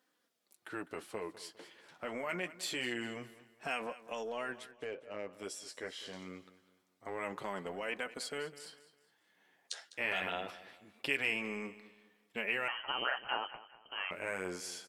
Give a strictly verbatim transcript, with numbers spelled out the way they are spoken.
group of folks. I wanted to have a large bit of this discussion on what I'm calling the white episodes, and uh-huh. getting, you know, Aaron as